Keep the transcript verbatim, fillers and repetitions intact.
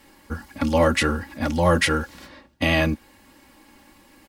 and larger and larger. And